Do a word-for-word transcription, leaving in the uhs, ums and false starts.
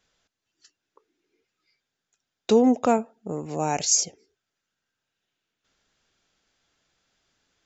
тумка в варсе